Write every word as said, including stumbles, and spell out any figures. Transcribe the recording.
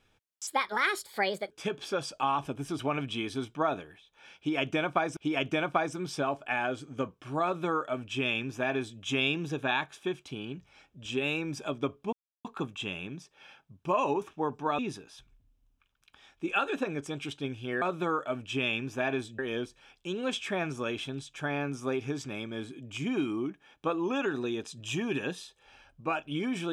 It's that last phrase that tips us off that this is one of Jesus' brothers. He identifies, he identifies himself as the brother of James. That is James of Acts fifteen, James of the book of James. Both were brothers of Jesus. The other thing that's interesting here, brother of James, that is, is English translations translate his name as Jude, but literally it's Judas, but usually